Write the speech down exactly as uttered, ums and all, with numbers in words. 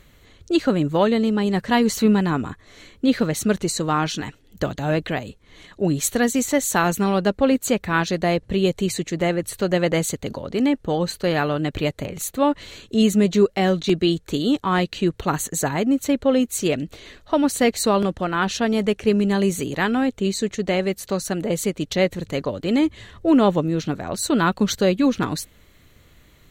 Njihovim voljenima i na kraju svima nama. Njihove smrti su važne, dodao je Gray. U istrazi se saznalo da policija kaže da je prije tisuću devetsto devedesete. godine postojalo neprijateljstvo između L G B T I Q plus zajednice i policije. Homoseksualno ponašanje dekriminalizirano je tisuću devetsto osamdeset četvrte. godine u Novom Južnom Velsu nakon što je Južna Australija